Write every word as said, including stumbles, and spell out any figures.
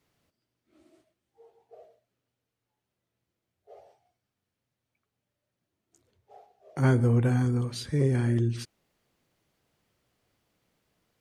Adorado sea el